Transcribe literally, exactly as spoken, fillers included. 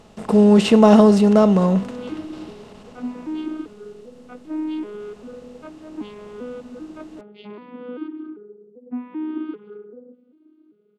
com o chimarrãozinho na mão.